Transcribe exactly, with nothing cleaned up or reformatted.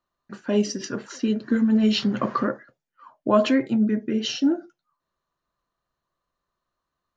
Phases of seed germination occur: water imbibition,